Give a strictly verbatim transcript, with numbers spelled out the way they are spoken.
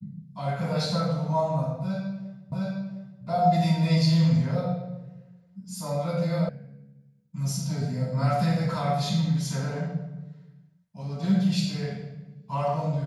Arkadaşlar durumu anlattı. Ben bir dinleyeceğim diyor. Sonra diyor, nasıl söylüyor? Mert'i de kardeşim gibi severim. O da diyor ki işte pardon diyor.